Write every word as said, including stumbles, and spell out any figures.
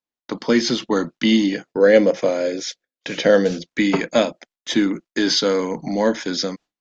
The places where "B" ramifies determines "B" up to isomorphism.